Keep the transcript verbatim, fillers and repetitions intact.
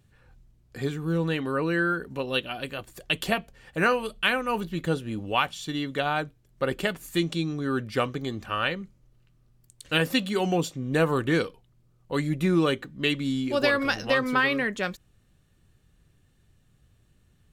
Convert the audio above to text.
his real name earlier, but like I, I kept, and I don't, I don't know if it's because we watched City of God, but I kept thinking we were jumping in time, and I think you almost never do, or you do like maybe. Well, they're mi- they're minor jumps.